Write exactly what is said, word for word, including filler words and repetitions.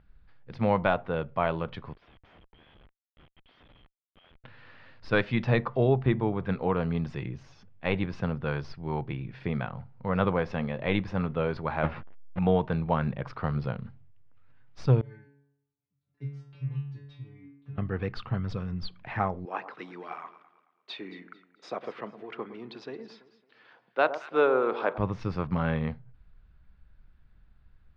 It's more about the biological. So if you take all people with an autoimmune disease, eighty percent of those will be female. Or another way of saying it, eighty percent of those will have more than one X chromosome. So it's connected to the number of X chromosomes, how likely you are to suffer from autoimmune disease? That's the hypothesis of my